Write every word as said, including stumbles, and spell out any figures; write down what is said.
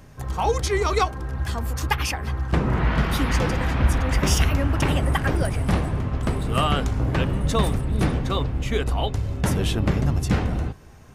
逃之夭夭。唐府出大事了，听说这个唐吉仲是个杀人不眨眼的大恶人。此案人证物证确凿，此事没那么简单。